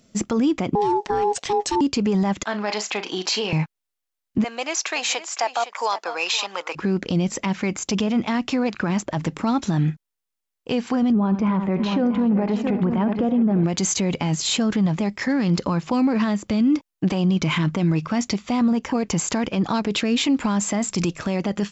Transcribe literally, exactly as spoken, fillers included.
It's believed that newborns continue to be left unregistered each year. The ministry should step up cooperation with the group in its efforts to get an accurate grasp of the problem. If women want to have their children registered without getting them registered as children of their current or former husband, they need to have them request a family court to start an arbitration process to declare that the